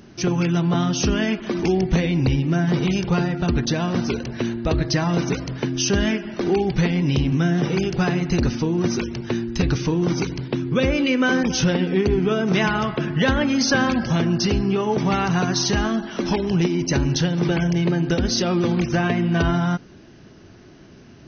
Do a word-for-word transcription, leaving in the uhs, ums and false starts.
就为了毛水屋陪你们一块包个饺子，包个饺子，水屋陪你们一块贴个福字，贴个福字，为你们春雨润苗，让衣裳环境有花香，红泥将成本，你们的笑容在哪？